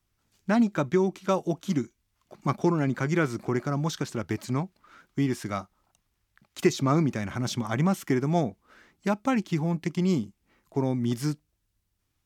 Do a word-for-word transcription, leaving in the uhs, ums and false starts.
何か病気が起きる、まあ、コロナに限らずこれからもしかしたら別のウイルスが来てしまうみたいな話もありますけれども、やっぱり基本的にこの水